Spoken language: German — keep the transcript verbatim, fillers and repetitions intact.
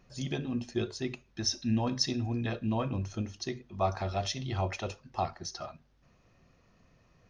neunzehnhundertsiebenundvierzig bis neunzehnhundertneunundfünfzig war Karatschi die Hauptstadt von Pakistan.